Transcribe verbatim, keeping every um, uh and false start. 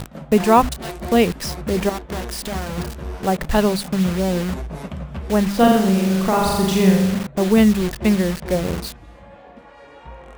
They dropped like flakes, they dropped like stars, like petals from the rose. When suddenly, across the June, a wind with fingers goes.